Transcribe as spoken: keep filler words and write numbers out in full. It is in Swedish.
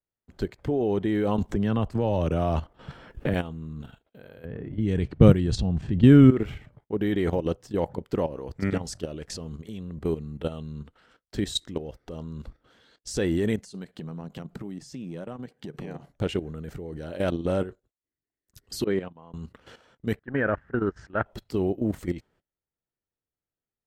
tyckt på, och det är ju antingen att vara en eh, Erik Börjesson-figur, och det är ju det hållet Jakob drar åt, mm. ganska liksom inbunden, tystlåten, säger inte så mycket men man kan projicera mycket på ja. personen i fråga, eller så är man mycket mer frisläppt och ofiltrerad